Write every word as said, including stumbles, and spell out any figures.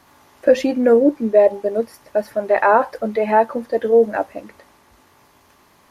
Verschiedene Routen werden benutzt, was von der Art und der Herkunft der Drogen abhängt.